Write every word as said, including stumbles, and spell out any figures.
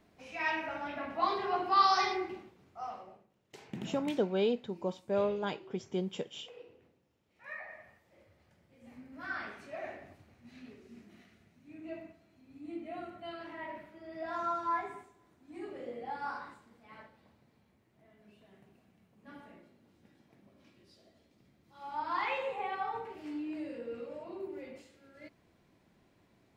Show me the way to Gospel Light Christian Church. It's my turn. You, you, don't, you don't know how to floss. You were lost without me. I understand nothing of what you just said. I help you retrieve.